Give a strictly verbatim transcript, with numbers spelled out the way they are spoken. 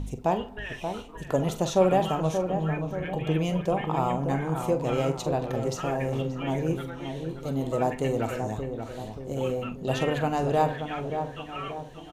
municipal, y con estas obras damos un cumplimiento a un anuncio que había hecho la alcaldesa de Madrid en el debate de la ciudad. Eh, las obras van a durar